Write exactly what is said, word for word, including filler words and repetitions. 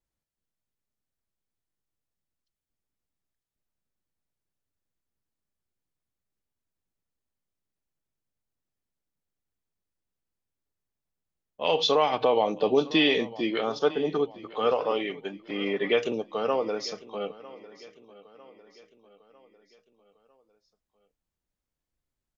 اه بصراحة طبعا. طب وانت انت انا سمعت ان انت كنت في القاهرة قريب، انت رجعت من القاهرة ولا لسه في القاهرة؟